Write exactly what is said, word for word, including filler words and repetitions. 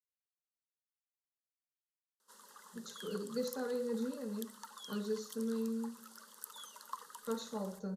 Gastar a energia, né? Às vezes também faz falta.